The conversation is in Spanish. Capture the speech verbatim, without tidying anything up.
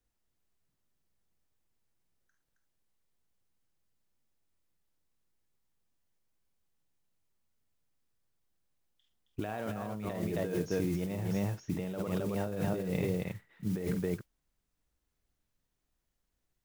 Claro, no, mira, yo mira, te, yo te, si tienes, tienes, si tienes la tienes la oportunidad oportunidad de, de, de, de, de